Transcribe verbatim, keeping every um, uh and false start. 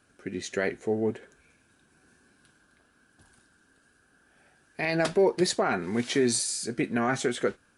Pretty straightforward. And I bought this one, which is a bit nicer. It's got